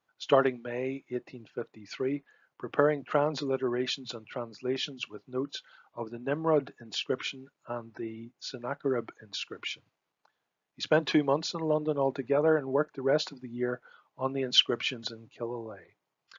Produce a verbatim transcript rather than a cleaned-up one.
Starting May eighteen fifty-three, preparing transliterations and translations with notes of the Nimrod inscription and the Sennacherib inscription. He spent two months in London altogether and worked the rest of the year on the inscriptions in Killaloe.